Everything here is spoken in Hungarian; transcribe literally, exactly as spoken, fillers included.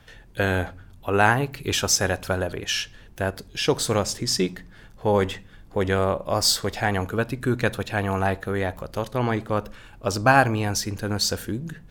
A like és a szeretve levés. Tehát sokszor azt hiszik, hogy, hogy a, az, hogy hányan követik őket, vagy hányan lájkolják a tartalmaikat, az bármilyen szinten összefügg